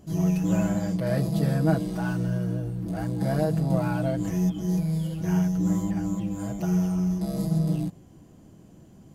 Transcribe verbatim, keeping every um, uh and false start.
ሞት በደጅ መጣን መንገዱ አረገኝ ዳግመኛ ቢመጣ